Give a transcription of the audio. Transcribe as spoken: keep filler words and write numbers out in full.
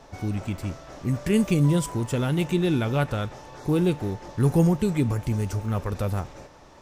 पूरी की थी। इन ट्रेन के इंजन्स को चलाने के लिए लगातार कोयले को लोकोमोटिव की भट्टी में झोंकना पड़ता था।